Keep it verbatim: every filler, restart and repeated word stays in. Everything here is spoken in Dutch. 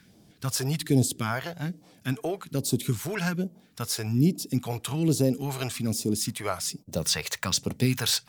dat ze niet kunnen sparen. Hè? En ook dat ze het gevoel hebben dat ze niet in controle zijn over hun financiële situatie. Dat zegt Casper Peters,